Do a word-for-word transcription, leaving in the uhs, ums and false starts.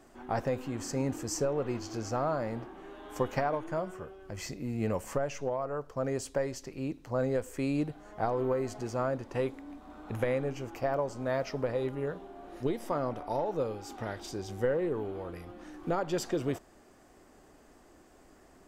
I think you've seen facilities designed for cattle comfort. I've seen, you know, fresh water, plenty of space to eat, plenty of feed, alleyways designed to take advantage of cattle's natural behavior. We found all those practices very rewarding, not just because we